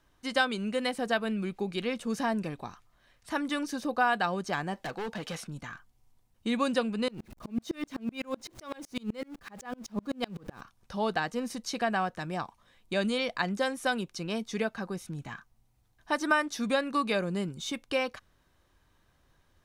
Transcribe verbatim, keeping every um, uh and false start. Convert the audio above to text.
지점 인근에서 잡은 물고기를 조사한 결과 삼중수소가 나오지 않았다고 밝혔습니다. 일본 정부는 검출 장비로 측정할 수 있는 가장 적은 양보다 더 낮은 수치가 나왔다며 연일 안전성 입증에 주력하고 있습니다. 하지만 주변국 여론은 쉽게